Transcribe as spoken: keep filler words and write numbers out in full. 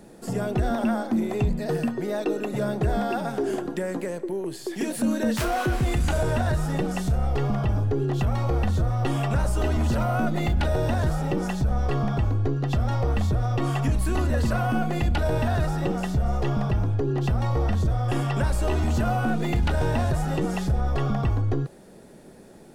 Younger, yeah, me I go to younger, then get boost. You two they show me blessings. Shower, shower, shower. Now so you show me blessings. Shower, shower, shower. You two they show me blessings. Shower, shower, shower. Now so you show me blessings.